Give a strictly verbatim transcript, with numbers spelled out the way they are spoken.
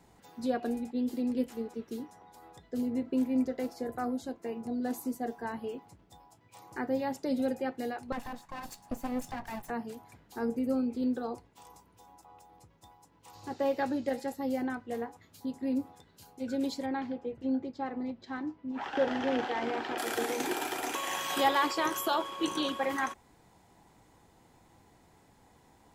जी आपण whipping cream घेतली होती ती. तुम्ही व्हिपिंग क्रीमचं टेक्स्चर पाहू शकता, एकदम लस्सीसारखं आहे. आता या स्टेजवरती आपल्याला बटरस्कॉच एसेन्स टाकायचा आहे, अगदी दोन तीन ड्रॉप. आता एका बीटरच्या साह्यानं आपल्याला ही क्रीम, हे जे मिश्रण आहे ते तीन ते चार मिनिट छान मिक्स करून घ्यायचं आहे. अशा पद्धतीने याला अशा सॉफ्ट पीक येईपर्यंत